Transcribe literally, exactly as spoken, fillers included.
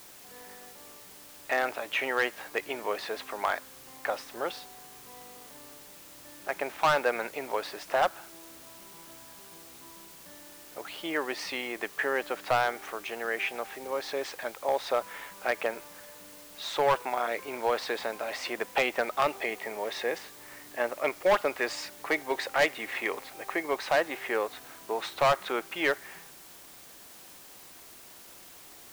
and I generate the invoices for my customers. I can find them in Invoices tab. So here we see the period of time for generation of invoices, and also I can sort my invoices and I see the paid and unpaid invoices. And important is QuickBooks I D field. The QuickBooks I D field will start to appear